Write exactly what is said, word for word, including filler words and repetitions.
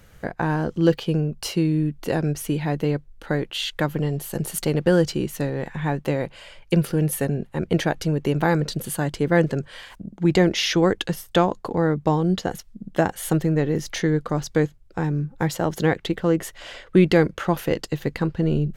uh, looking to um, see how they approach governance and sustainability, so how their influence and um, interacting with the environment and society around them. We don't short a stock or a bond. That's that's something that is true across both um, ourselves and our equity colleagues. We don't profit if a company